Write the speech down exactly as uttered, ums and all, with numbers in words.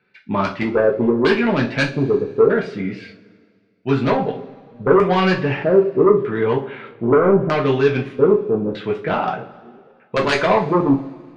Monty, that the original intentions of the Pharisees was noble. They wanted to help Israel learn how to live in faithfulness with God. But like all good